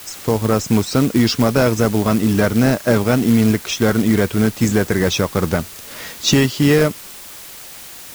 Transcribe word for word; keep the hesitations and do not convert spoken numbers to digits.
Fogh Rasmussen uyushmada a'zo bo'lgan illarni afg'on immunitet kuchlarini uyratuvni tezlatirga chaqirdi. Chexiya